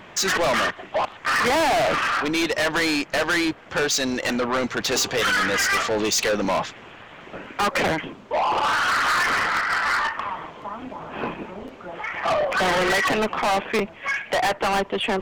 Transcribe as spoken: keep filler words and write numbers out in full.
This is Guelma. Yes. We need every every person in the room participating in this to fully scare them off. Okay. So we're making the coffee. They're acting like they're trying